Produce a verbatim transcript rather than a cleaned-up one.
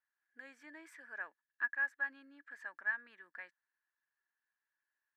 नैजिनै सोहोराव आकाशबाणीनि फोसावग्रा मिरु गाय